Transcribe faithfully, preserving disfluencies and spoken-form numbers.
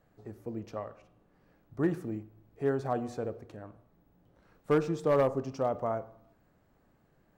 if fully charged. Briefly, here's how you set up the camera. First, you start off with your tripod.